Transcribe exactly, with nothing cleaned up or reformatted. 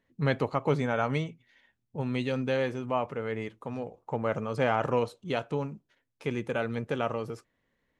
me toca cocinar a mí, un millón de veces voy a preferir como comer, no sé, arroz y atún, que literalmente el arroz es